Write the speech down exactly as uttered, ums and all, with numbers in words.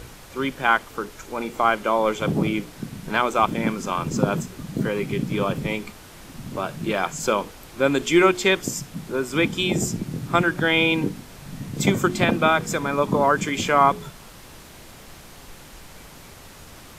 three pack for twenty-five dollars, I believe, and that was off Amazon, so that's a fairly good deal, I think. But yeah, so then the Judo Tips, the Zwickeys, one hundred grain, two for ten bucks at my local archery shop.